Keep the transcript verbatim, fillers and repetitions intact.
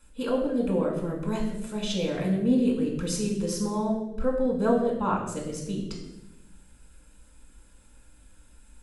He opened the door for a breath of fresh air and immediately perceived the small, purple velvet box at his feet.